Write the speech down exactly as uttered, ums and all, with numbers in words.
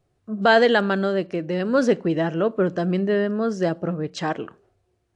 va de la mano de que debemos de cuidarlo, pero también debemos de aprovecharlo.